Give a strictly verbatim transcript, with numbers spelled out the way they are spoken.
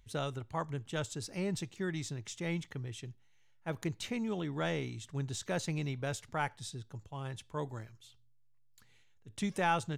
of the Department of Justice and Securities and Exchange Commission have continually raised when discussing any best practices compliance programs. The two thousand